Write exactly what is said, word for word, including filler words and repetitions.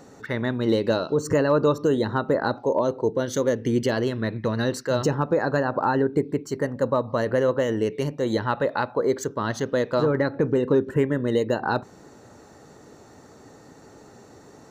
में मिलेगा। उसके अलावा दोस्तों यहाँ पे आपको और कूपन्स वगैरह दी जा रही है मैकडोनल्ड्स का, जहाँ पे अगर आप आलू टिक्की, चिकन कबाब, बर्गर वगैरह लेते हैं तो यहाँ पे आपको एक सौ पाँच रुपए का प्रोडक्ट बिल्कुल फ्री में मिलेगा। आप